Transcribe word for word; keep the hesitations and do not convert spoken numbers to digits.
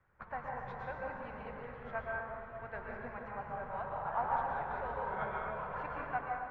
Қытай спортшысы өз елінде өз құжаты бұндай өзге мотивация болады. Алғашқы сол секундтарда